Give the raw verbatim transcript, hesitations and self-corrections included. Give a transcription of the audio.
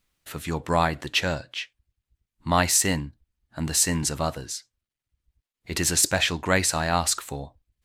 of your bride the Church, my sin and the sins of others. It is a special grace I ask for,